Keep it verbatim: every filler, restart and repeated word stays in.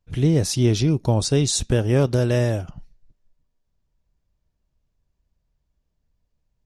Appelé à siéger au Conseil supérieur de l'air.